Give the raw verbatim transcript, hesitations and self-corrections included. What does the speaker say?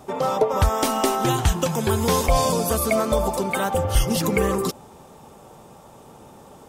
Yeah, tô com uma nova rosa, assinando novo contrato. Uns comeram